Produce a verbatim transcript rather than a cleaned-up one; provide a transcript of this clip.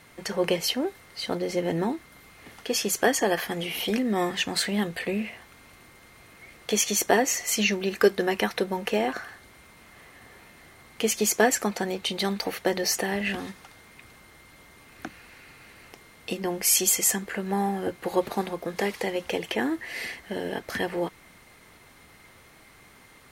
interrogations sur des événements. Qu'est-ce qui se passe à la fin du film? Je m'en souviens plus. Qu'est-ce qui se passe si j'oublie le code de ma carte bancaire? Qu'est-ce qui se passe quand un étudiant ne trouve pas de stage? Et donc si c'est simplement pour reprendre contact avec quelqu'un, euh, après avoir